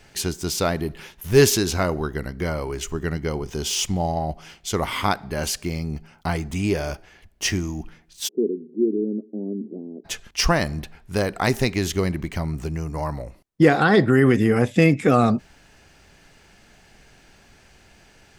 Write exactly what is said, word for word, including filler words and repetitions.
has decided this is how we're going to go, is we're going to go with this small sort of hot desking idea to sort of get in on that trend that I think is going to become the new normal. Yeah, I agree with you. I think um,